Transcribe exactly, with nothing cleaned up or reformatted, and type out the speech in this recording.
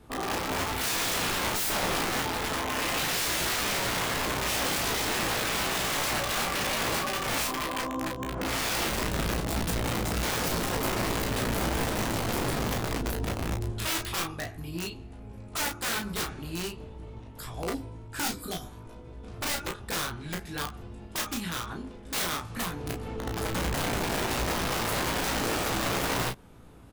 ถ้าทำแบบนี้อาการอย่างนี้เขาคือหลอกปรากฏการณ์ลึกลับปาฏิหาริย์ตราพลัน